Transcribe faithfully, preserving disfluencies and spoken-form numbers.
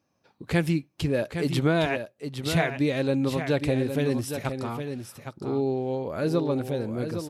وكان في كذا إجماع, إجماع شعبي على أن الرجال كان فعلا يستحقها، وعز الله أنه فعلا ما قصر.